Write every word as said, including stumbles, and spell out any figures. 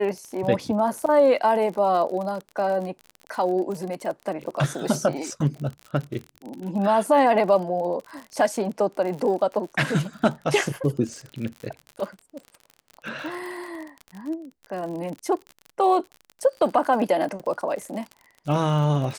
るし、もうで暇さえあればお腹に顔をうずめちゃったりとかするし、そんな、はい。暇さえあればもう写真撮ったり動画撮ったり。そうですよね。そうそうなんかね、ちょっと、ちょっとバカみたいなとこが可愛いですね。ああ、